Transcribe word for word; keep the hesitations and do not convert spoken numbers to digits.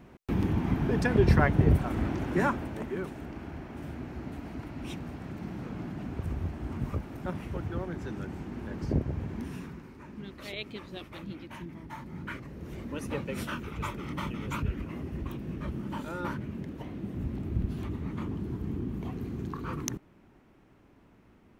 They tend to track the economy. Yeah, they do. Oh, look, Norman's in the mix. No, Kayak gives up when he gets involved. Once you get big enough, you just do this big enough. Uh,